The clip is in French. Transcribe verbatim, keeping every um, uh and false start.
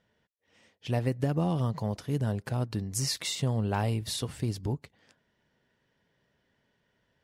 Je l'avais d'abord rencontré dans le cadre d'une discussion live sur Facebook.